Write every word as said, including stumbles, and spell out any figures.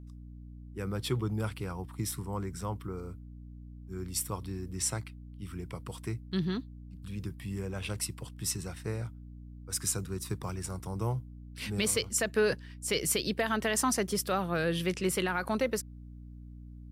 Il y a Mathieu Bodmer qui a repris souvent l'exemple de l'histoire de, des sacs qu'il ne voulait pas porter. Mmh. Lui, depuis l'Ajax, il ne porte plus ses affaires parce que ça doit être fait par les intendants. Mais, Mais c'est, euh... ça peut, c'est, c'est hyper intéressant cette histoire. Je vais te laisser la raconter parce que